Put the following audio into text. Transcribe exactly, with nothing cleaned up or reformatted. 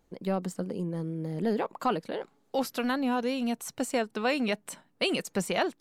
Jag beställde in en löjrom, Kalix-löjrom. Ostronen, ja, det är inget speciellt. Det var inget, inget speciellt.